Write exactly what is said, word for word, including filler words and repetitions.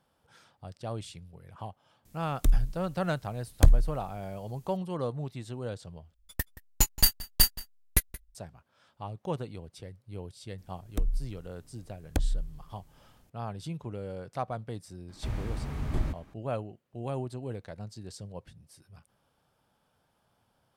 啊交易行为了哈。那当然当然坦白坦白说了，呃，我们工作的目的是为了什么？在嘛啊，过得有钱有闲啊，有自由的自在人生嘛哈。那你辛苦了大半辈子，辛苦又什么？啊，不外乎不外乎就为了改善自己的生活品质嘛。